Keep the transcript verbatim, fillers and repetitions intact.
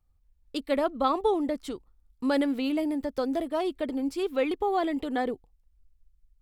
ఇక్కడ బాంబు ఉండొచ్చు. మనం వీలైనంత తొందరగా ఇక్కడి నుంచి వెళ్లిపోవాలంటున్నారు.